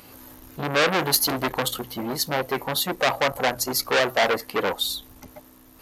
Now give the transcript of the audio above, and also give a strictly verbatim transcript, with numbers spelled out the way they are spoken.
L'immeuble de style déconstructivisme a été conçu par Juan Francisco Álvarez Quirós.